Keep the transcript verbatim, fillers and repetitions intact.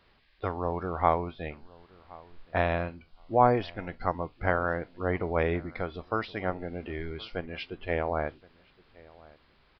the rotor housing. And why is going to come apparent right away, because the first thing I'm going to do is finish the tail end.